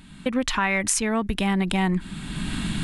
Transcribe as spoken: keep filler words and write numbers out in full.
It retired. Cyril began again.